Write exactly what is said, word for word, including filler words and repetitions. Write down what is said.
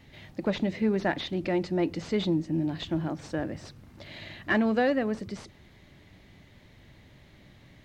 the question of who was actually going to make decisions in the National Health Service. And although there was a dis-